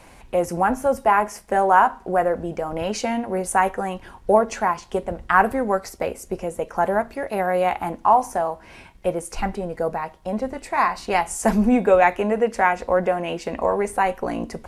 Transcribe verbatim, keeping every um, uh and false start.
is once those bags fill up, whether it be donation, recycling, or trash, get them out of your workspace because they clutter up your area, and also it is tempting to go back into the trash. Yes, some of you go back into the trash or donation or recycling to